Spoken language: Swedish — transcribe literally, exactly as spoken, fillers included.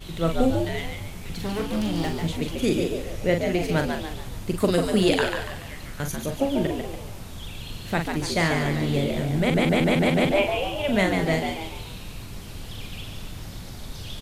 situation utifrån vårt lilla perspektiv. Och jag tror liksom att det kommer ske att situationer faktiskt tjänar mer än män. Men